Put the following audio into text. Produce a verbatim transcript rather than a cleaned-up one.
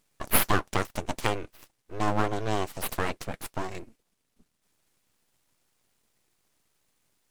fact after the tenth, no one on earth has tried to explain.